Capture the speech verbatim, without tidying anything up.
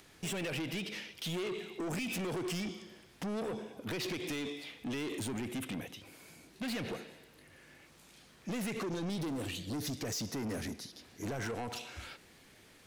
transition énergétique qui est au rythme requis pour respecter les objectifs climatiques. Deuxième point, les économies d'énergie, l'efficacité énergétique. Et là, je rentre